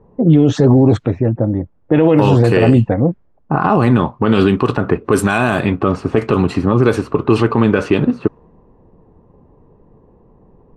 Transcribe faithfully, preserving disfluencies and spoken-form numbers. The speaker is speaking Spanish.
y un seguro especial también. Pero bueno, eso Ok. se tramita, ¿no? Ah, bueno, bueno, es lo importante. Pues nada, entonces, Héctor, muchísimas gracias por tus recomendaciones. Yo